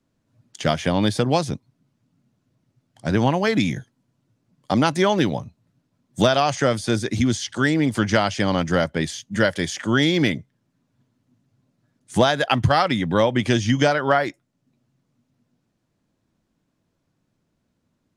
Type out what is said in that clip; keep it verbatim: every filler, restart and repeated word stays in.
Josh Allen, they said, wasn't. I didn't want to wait a year. I'm not the only one. Vlad Ostrov says that he was screaming for Josh Allen on draft day, draft day, screaming. Vlad, I'm proud of you, bro, because you got it right.